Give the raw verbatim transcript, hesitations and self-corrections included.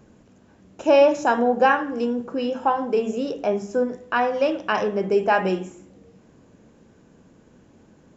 K Shanmugam Lim Quee Hong Daisy and Soon Ai Ling are in the database